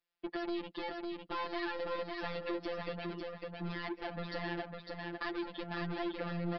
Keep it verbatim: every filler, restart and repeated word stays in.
ഞാൻ സന്തുഷ്ടനാണ്. അതെനിക്ക് മാത്രം